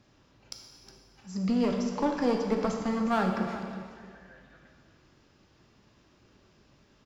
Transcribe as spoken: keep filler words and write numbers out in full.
сбер сколько я тебе поставил лайков